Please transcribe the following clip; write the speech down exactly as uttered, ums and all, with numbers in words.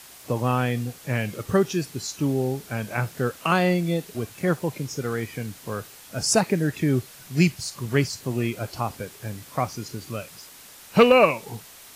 the line and approaches the stool, and after eyeing it with careful consideration for a second or two, leaps gracefully atop it and crosses his legs. "Hello!"